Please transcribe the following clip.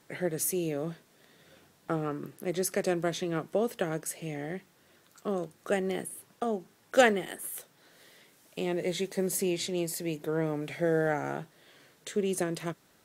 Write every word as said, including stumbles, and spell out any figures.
her to see you. Um, I just got done brushing out both dogs' hair. Oh, goodness. Oh, goodness. And as you can see, she needs to be groomed. Her uh, Tootie's on top.